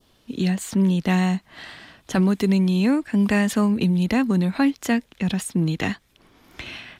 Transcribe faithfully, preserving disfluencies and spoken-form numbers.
이었습니다. 잠 못 드는 이유 강다솜입니다. 문을 활짝 열었습니다.